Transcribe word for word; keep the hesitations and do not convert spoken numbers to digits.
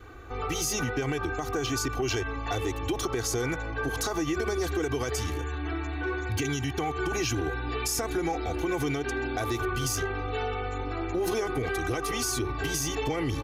Busy lui permet de partager ses projets avec d'autres personnes pour travailler de manière collaborative. Gagnez du temps tous les jours, simplement en prenant vos notes avec Busy. Ouvrez un compte gratuit sur busy point me.